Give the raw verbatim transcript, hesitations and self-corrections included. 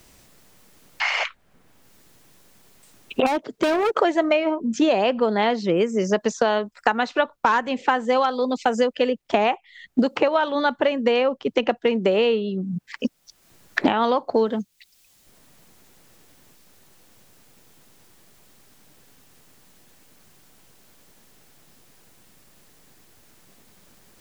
É que tem uma coisa meio de ego, né, às vezes, a pessoa fica mais preocupada em fazer o aluno fazer o que ele quer, do que o aluno aprender o que tem que aprender e é uma loucura.